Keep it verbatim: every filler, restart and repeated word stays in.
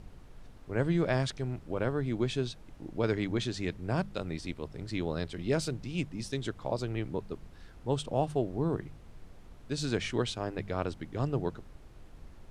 Whenever you ask him whatever he wishes, whether he wishes he had not done these evil things, he will answer, yes, indeed, these things are causing me mo the most awful worry. This is a sure sign that God has begun the work of